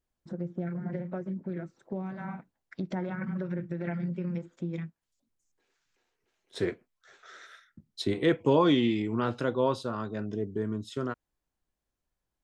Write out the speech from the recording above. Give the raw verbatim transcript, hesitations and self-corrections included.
Penso che sia una delle cose in cui la scuola italiana dovrebbe veramente investire. Sì. Sì, e poi un'altra cosa che andrebbe menzionata